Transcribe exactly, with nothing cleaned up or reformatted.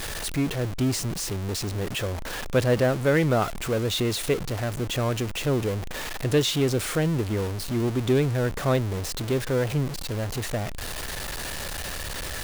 dispute her decency, Missus Mitchell, but I doubt very much whether she is fit to have the charge of children, and as she is a friend of yours, you will be doing her a kindness to give her a hint to that effect."